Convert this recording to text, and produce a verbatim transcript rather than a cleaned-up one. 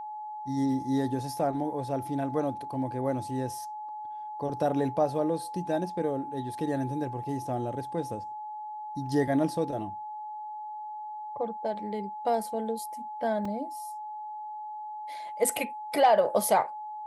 Y, y ellos estaban, mo- o sea, al final, bueno, t- como que bueno, sí es cortarle el paso a los titanes, pero ellos querían entender por qué ahí estaban las respuestas. Y llegan al sótano. Cortarle el paso a los titanes. Es que, claro, o sea.